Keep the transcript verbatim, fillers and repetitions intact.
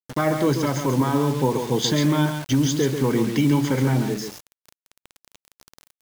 El reparto está formado por Josema Yuste Florentino Fernández,